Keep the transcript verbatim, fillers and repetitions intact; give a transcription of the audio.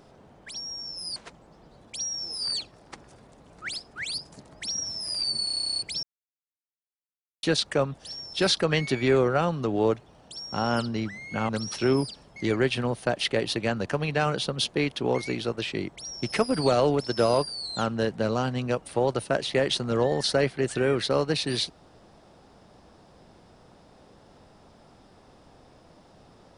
Just come, just come into view around the wood, and he ran them through the original fetch gates again. They're coming down at some speed towards these other sheep. He covered well with the dog, and they're, they're lining up for the fetch gates, and they're all safely through. So this is